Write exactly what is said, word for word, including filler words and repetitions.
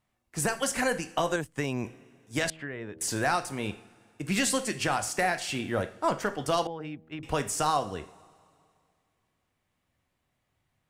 Because that was kind of the other thing yesterday that stood out to me. If you just looked at Ja's stat sheet, you're like, oh, triple-double, he, he played solidly.